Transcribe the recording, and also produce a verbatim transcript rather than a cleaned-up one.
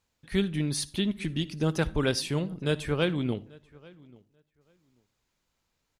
Calcul d'une spline cubique d'interpolation, naturelle ou non.